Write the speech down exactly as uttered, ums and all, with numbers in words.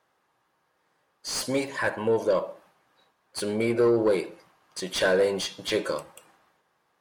Smith had moved up to middleweight to challenge Jacob.